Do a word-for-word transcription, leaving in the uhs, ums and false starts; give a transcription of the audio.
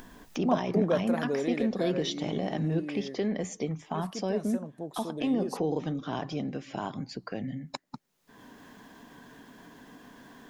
Die beiden einachsigen Drehgestelle ermöglichten es den Fahrzeugen, auch enge Kurvenradien befahren zu können.